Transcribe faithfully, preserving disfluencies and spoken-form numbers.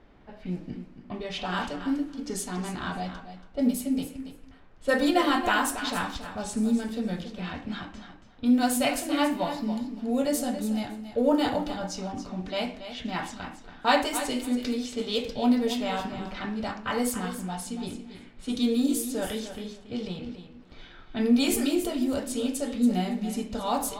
finden. Und wir starteten die Zusammenarbeit der Missing Link. Sabine hat das geschafft, was niemand für möglich gehalten hat. In nur sechseinhalb Wochen wurde Sabine ohne Operation komplett schmerzfrei. Heute ist sie glücklich, sie lebt ohne Beschwerden und kann wieder alles machen, was sie will. Sie genießt so richtig ihr Leben. Und in diesem Interview erzählt Sabine, wie sie trotz